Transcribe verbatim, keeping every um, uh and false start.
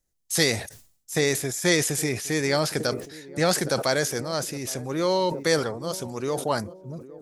Sí, sí, sí, sí, sí, sí, sí, digamos que te, digamos que te aparece, ¿no? Así, se murió Pedro, ¿no? Se murió Juan, ¿no?